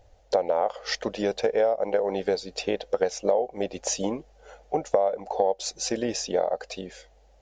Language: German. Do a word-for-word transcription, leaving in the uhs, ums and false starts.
Danach studierte er an der Universität Breslau Medizin und war im Corps Silesia aktiv.